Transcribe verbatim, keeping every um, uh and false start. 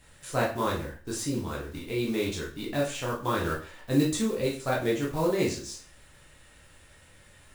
flat minor, the C minor, the A major, the F sharp minor, and the two A flat major polonaises.